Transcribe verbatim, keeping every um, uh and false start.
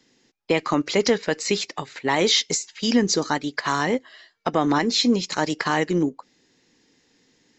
Der komplette Verzicht auf Fleisch ist vielen zu radikal, aber manchen nicht radikal genug.